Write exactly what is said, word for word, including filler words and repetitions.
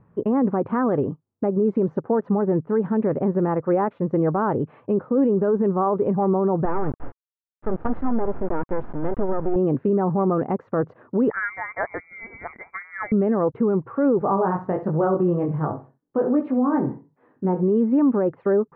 and vitality. Magnesium supports more than three hundred enzymatic reactions in your body, including those involved in hormonal balance. From functional medicine doctors to mental well-being and female hormone experts, we mineral to improve all aspects of well-being and health. But which one? Magnesium Breakthrough